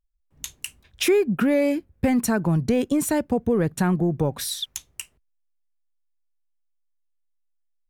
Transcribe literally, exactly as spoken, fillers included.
Three grey pentagon dey inside purple rectangle box.